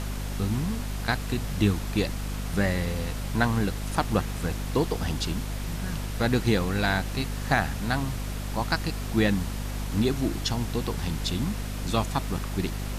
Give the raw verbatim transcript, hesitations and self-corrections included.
ứng các cái điều kiện về năng lực pháp luật về tố tụng hành chính, và được hiểu là cái khả năng có các cái quyền nghĩa vụ trong tố tụng hành chính do pháp luật quy định.